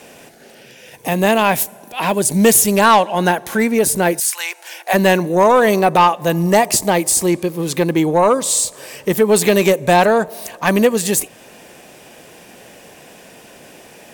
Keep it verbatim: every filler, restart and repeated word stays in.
And then I, I was missing out on that previous night's sleep and then worrying about the next night's sleep, if it was going to be worse, if it was going to get better. I mean, it was just